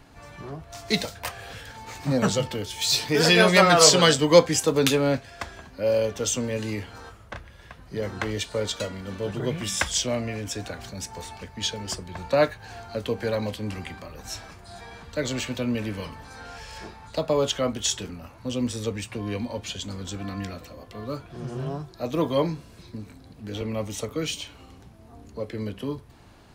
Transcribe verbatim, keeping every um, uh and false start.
No. I tak. Nie no, żartuję oczywiście. Jeżeli umiemy trzymać długopis, to będziemy e, też umieli jakby jeść pałeczkami, no bo okay. długopis trzymamy mniej więcej tak, w ten sposób. Jak piszemy sobie to tak, ale to opieramy o ten drugi palec. Tak, żebyśmy ten mieli wolny. Ta pałeczka ma być sztywna. Możemy sobie zrobić tu ją oprzeć nawet, żeby nam nie latała, prawda? Mhm. A drugą bierzemy na wysokość, łapiemy tu